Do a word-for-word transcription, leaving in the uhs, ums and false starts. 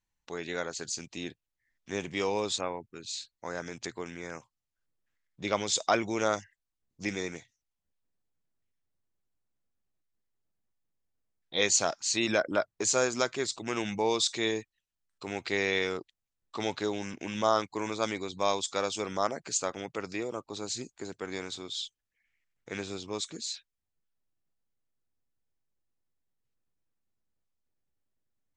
puede llegar a hacer sentir nerviosa o pues obviamente con miedo. Digamos alguna, dime, dime. Esa, sí, la, la, esa es la que es como en un bosque, como que, como que un, un man con unos amigos va a buscar a su hermana que está como perdida, una cosa así, que se perdió en esos, en esos bosques.